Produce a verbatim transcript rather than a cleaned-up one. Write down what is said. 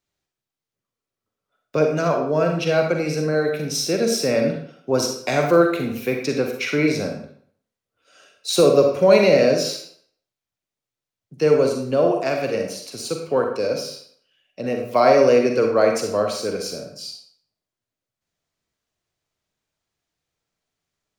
But not one Japanese American citizen was ever convicted of treason. So the point is, there was no evidence to support this, and it violated the rights of our citizens.